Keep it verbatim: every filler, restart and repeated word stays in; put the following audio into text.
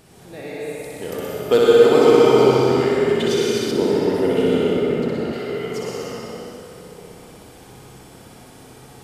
Nice. Yeah, but it wasn't, it wasn't really, it just, when we finished it,